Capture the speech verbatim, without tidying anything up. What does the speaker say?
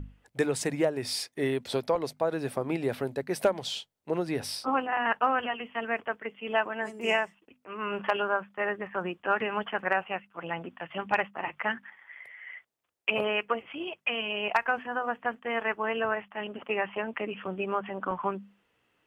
de los cereales, eh, sobre todo a los padres de familia. Frente a qué estamos. Buenos días. Hola, hola Luis Alberto, Priscila, buenos Buen días. Un saludo a ustedes de su auditorio y muchas gracias por la invitación para estar acá. Eh, pues sí, eh, ha causado bastante revuelo esta investigación que difundimos en conjunto